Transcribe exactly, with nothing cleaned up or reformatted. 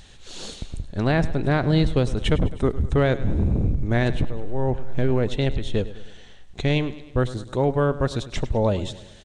And last but not least was the triple th threat match for the World Heavyweight Championship. Kane versus Goldberg versus Triple H.